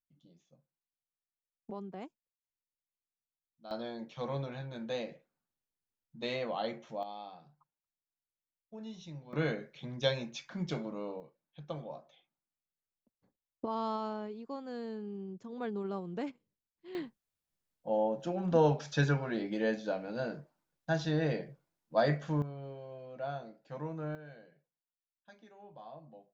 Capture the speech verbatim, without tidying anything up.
있긴 있어. 뭔데? 나는 결혼을 했는데 내 와이프와 혼인신고를 굉장히 즉흥적으로 했던 것 같아. 와, 이거는 정말 놀라운데? 어, 조금 더 구체적으로 얘기를 해주자면은 사실 와이프랑 결혼을 하기로 마음 먹고